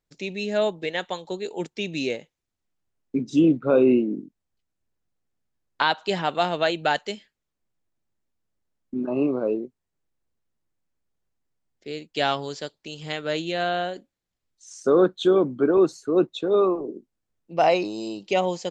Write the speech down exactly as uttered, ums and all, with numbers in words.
भी है और बिना पंखों के उड़ती भी है। जी भाई। आपकी हवा हवाई बातें। नहीं भाई। फिर क्या हो सकती हैं भैया? सोचो ब्रो सोचो। भाई क्या हो सकता